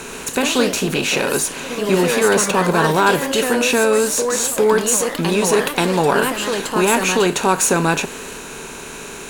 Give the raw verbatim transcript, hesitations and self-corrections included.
especially T V shows. You will hear us talk about a lot of different shows, sports, music, and more. We actually talk so much